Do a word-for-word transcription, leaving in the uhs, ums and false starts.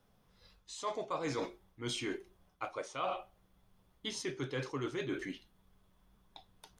Sans comparaison, monsieur. Après ça, il s'est peut-être levé depuis.